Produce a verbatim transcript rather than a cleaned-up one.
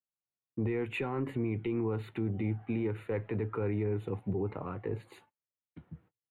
Their chance meeting was to deeply affect the careers of both artists.